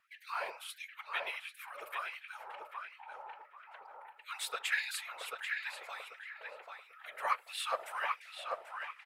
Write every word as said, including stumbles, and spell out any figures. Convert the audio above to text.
lines that would be needed for the final build. Once the chassis was completely clean, we dropped the subframe.